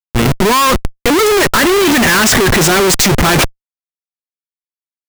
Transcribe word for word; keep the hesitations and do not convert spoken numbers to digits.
Well, it wasn't, I didn't even ask her because I was too prideful.